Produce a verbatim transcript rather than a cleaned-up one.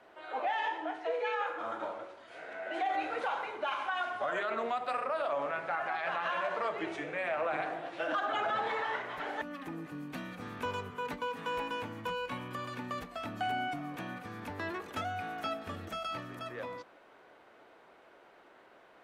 Oke, pastinya. Dia itu sok tindak lah. Oh ya lunga terus ya, nang K K N ini terus bijine elek.